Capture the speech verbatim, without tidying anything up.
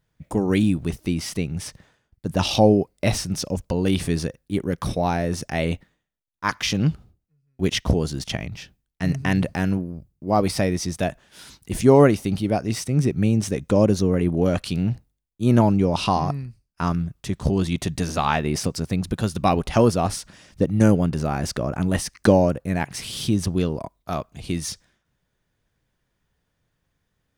agree with these things, but the whole essence of belief is that it requires a action which causes change. And mm-hmm. and and why we say this is that if you're already thinking about these things, it means that God is already working in on your heart mm. um, to cause you to desire these sorts of things, because the Bible tells us that no one desires God unless God enacts his will, uh, his